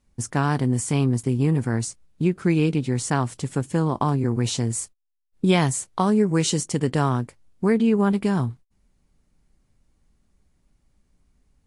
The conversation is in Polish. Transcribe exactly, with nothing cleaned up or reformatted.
as God and the same as the universe, you created yourself to fulfill all your wishes. Yes, all your wishes to the dog. Where do you want to go?